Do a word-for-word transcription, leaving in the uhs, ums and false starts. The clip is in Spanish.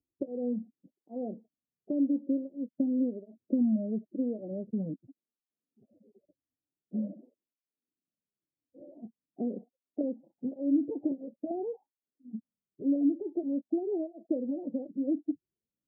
Pero, a ver, cuando tú lees un libro, ¿cómo describirías mucho? Eh, pues, lo único que me claro, lo único que me claro es la cerveza, ¿sí?